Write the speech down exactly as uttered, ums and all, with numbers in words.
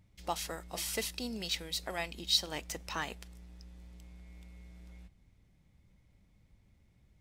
buffer of fifteen meters around each selected pipe.